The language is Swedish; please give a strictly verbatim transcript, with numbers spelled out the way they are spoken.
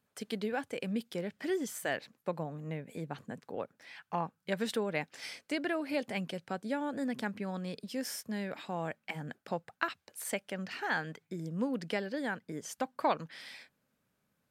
Tycker du att det är mycket repriser på gång nu i Vattnet går? Ja, jag förstår det. Det beror helt enkelt på att jag, Nina Campioni, just nu har en pop-up second hand i Modgallerian i Stockholm.